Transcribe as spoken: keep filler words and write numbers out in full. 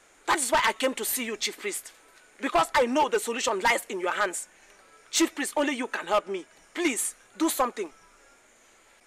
That is why I came to see you, Chief Priest. Because I know the solution lies in your hands. Chief Priest, only you can help me. Please, do something.